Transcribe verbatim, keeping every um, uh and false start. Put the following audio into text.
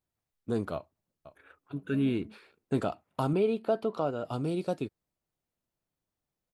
なんか、本当に、なんか、アメリカとかだ、アメリカっていう